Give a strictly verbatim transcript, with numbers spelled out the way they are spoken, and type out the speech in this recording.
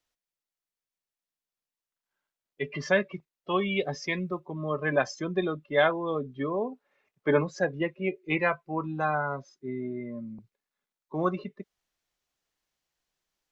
Es que sabes que estoy haciendo como relación de lo que hago yo, pero no sabía que era por las, eh, ¿cómo dijiste?